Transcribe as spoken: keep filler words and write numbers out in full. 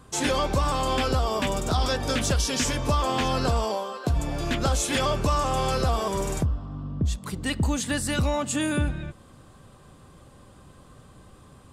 Je suis en balade, arrête de me chercher, je suis pas là. Là je suis en balade. J'ai pris des coups, je les ai rendus.